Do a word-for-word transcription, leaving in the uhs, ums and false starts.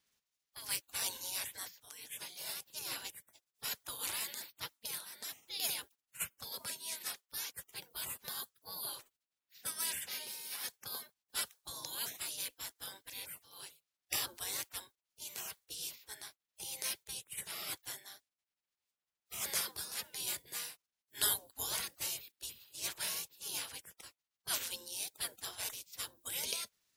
Вы, конечно, слышали о девочке, которая наступила на хлеб, чтобы не напачкать башмаков. Слышали о том, как плохо ей потом пришлось. Об этом и написано, и напечатано. Она была бедная, но гордая и спесивая девочка. А в ней, как говорится, были